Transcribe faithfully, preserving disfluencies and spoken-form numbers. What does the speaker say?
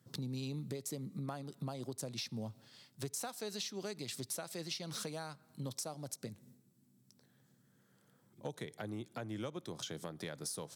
פנימיים, בעצם מה, מה היא רוצה לשמוע. וצף איזשהו רגש, וצף איזושהי הנחיה, נוצר מצפן. אוקיי, אני, אני לא בטוח שהבנתי עד הסוף.